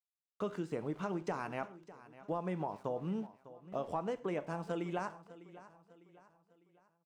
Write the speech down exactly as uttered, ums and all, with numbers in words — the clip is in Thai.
ก็คือเสียงวิพากษ์วิจารณ์นะครับว่าไม่เหมาะสมความได้เปรียบทางสรีระ